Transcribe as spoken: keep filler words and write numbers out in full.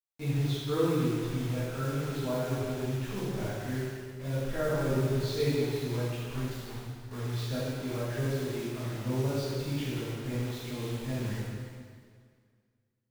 In his early youth, he had earned his livelihood in a tool factory, and apparently with his savings he went to Princeton, where he studied electricity under no less a teacher than the famous Joseph Henry.